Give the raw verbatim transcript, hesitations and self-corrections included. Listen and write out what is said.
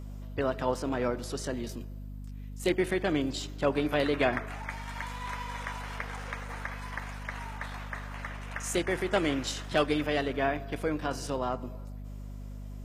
pela causa maior do socialismo. Sei perfeitamente que alguém vai alegar. Sei perfeitamente que alguém vai alegar que foi um caso isolado,